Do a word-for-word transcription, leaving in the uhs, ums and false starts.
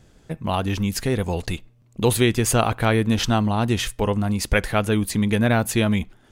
mládežníckej revolty. Dozviete sa, aká je dnešná mládež v porovnaní s predchádzajúcimi generáciami.